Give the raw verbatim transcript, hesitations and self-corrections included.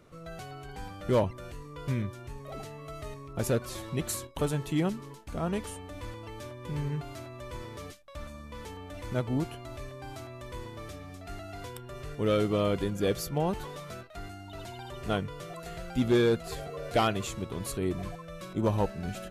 Ja. Hm. Also halt nichts präsentieren. Gar nichts. Hm. Na gut. Oder über den Selbstmord. Nein. Die wird gar nicht mit uns reden. Überhaupt nicht.